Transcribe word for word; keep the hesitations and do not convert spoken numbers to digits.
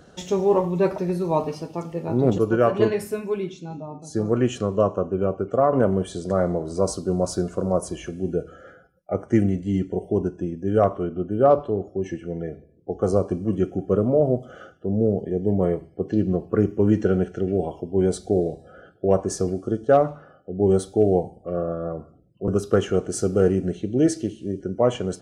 Що ворог буде активізуватися, так, дев'ятого ну, числа? дев'ятого... Це для них символічна дата. Символічна дата дев'яте травня. Ми всі знаємо в засобі масової інформації, що буде активні дії проходити і дев'ятого, і до дев'ятого. Хочуть вони показати будь-яку перемогу. Тому, я думаю, потрібно при повітряних тривогах обов'язково ховатися в укриття, обов'язково е- обезпечувати себе, рідних і близьких, і тим паче не